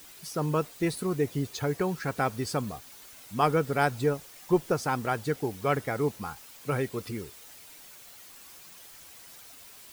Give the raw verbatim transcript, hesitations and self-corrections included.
सम्बत तेस्रोदेखि छैटौँ शताब्दीसम्म मगध राज्य गुप्त साम्राज्यको गढका रूपमा रहेको थियो।